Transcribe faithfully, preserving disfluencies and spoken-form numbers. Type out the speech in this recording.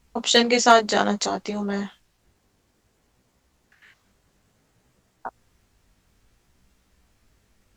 Option के साथ जाना चाहती हूँ मैं।